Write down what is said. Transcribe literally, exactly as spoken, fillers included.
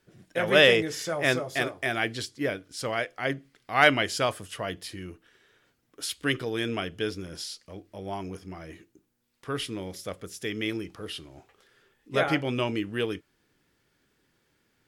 L A. Everything is sell, and, sell, sell. And, and I just, yeah, so I, I, I myself have tried to sprinkle in my business a, along with my personal stuff, but stay mainly personal. Let yeah. people know me really.